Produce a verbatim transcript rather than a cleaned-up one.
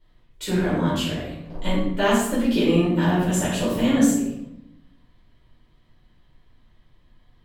to her lingerie. And that's the beginning of a sexual fantasy.